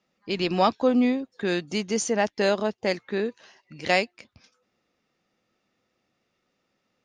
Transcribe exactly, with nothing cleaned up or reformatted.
Il est moins connu que des dessinateurs tels que Greg